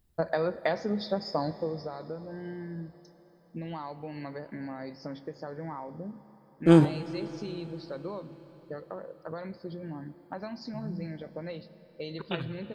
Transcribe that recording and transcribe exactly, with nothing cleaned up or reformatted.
Ela, essa ilustração foi usada num, num álbum, numa, numa edição especial de um álbum, Hum. mas esse ilustrador, que eu- agora me fugiu o nome, mas é um senhorzinho japonês, ele faz muita